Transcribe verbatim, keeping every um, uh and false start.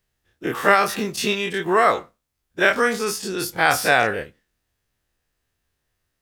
The crowds continue to grow. That brings us to this past Saturday.